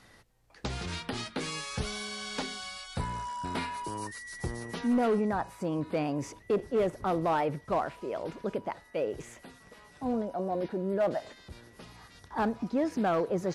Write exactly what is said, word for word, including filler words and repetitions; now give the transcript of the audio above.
No, you're not seeing things. It is a live Garfield. Look at that face. Only a mommy could love it. Um, Gizmo is a